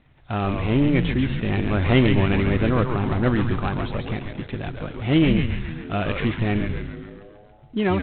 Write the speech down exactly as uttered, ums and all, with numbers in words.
Um, hanging a tree stand, well, hanging one anyways. I know a climber. I've never used a climber, so I can't speak to that. But hanging uh, a tree stand, you know,